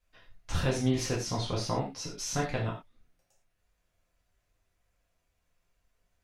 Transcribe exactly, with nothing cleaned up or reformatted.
treize mille sept cent soixante Saint-Cana